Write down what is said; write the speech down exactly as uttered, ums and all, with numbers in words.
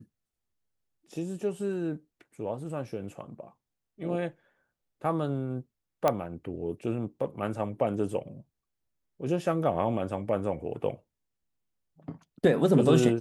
其实就是主要是算宣传吧，因为他们办蛮多，就是办蛮常办这种，我觉得香港好像蛮常办这种活动。对，我怎么都选